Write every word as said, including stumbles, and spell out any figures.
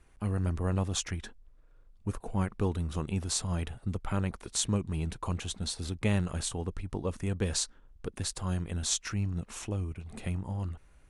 I remember another street, with quiet buildings on either side, and the panic that smote me into consciousness as again I saw the people of the abyss, but this time in a stream that flowed and came on.